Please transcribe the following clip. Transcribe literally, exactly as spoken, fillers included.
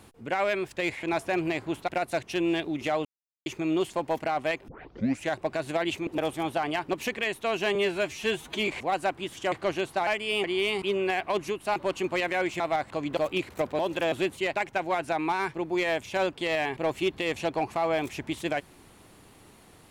Brałem w tych następnych pracach czynny udział. Mieliśmy mnóstwo poprawek, w komisjach pokazywaliśmy rozwiązania. No przykre jest to, że nie ze wszystkich władza PiS chciał korzystali, inne odrzuca, po czym pojawiały się w ławach covidowych ich propozycje. Tak ta władza ma, próbuje wszelkie profity, wszelką chwałę przypisywać